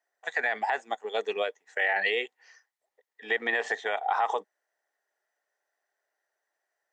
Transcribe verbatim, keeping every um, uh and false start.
فاكر انا محازمك لغايه دلوقتي، فيعني ايه لم نفسك شويه. هاخد